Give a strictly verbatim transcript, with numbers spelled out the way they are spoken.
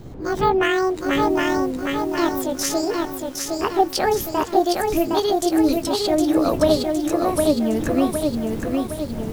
Never mind, never mind, answered she, answered she. I rejoice that it is permitted to me to show you a way, to lessen your grief, your grief, your grief.